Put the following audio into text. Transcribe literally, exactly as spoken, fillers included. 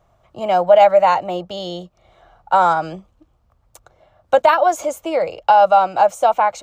you know, whatever that may be. Um, but that was his theory of, um, of self-actualization.